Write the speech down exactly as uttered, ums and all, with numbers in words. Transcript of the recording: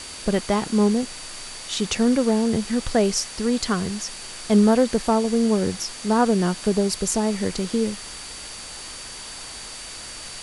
But at that moment she turned around in her place three times and muttered the following words, loud enough for those beside her to hear.